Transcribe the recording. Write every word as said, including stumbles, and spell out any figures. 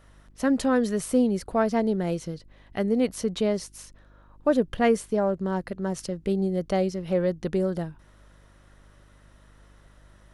Sometimes the scene is quite animated, and then it suggests what a place the old market must have been in the days of Herod the Builder.